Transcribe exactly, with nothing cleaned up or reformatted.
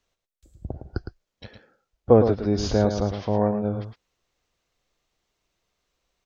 Both of these sounds are foreign though.